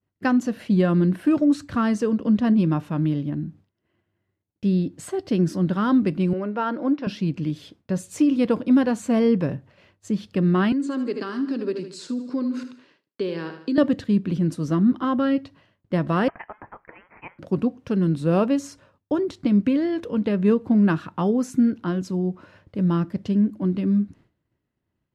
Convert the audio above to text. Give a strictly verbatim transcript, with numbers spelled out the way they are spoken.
ganze Firmen, Führungskreise und Unternehmerfamilien. Die Settings und Rahmenbedingungen waren unterschiedlich, das Ziel jedoch immer dasselbe, sich gemeinsam Gedanken über die Zukunft der innerbetrieblichen Zusammenarbeit, der Weiterentwicklung Produkten und Service und dem Bild und der Wirkung nach außen, also dem Marketing und dem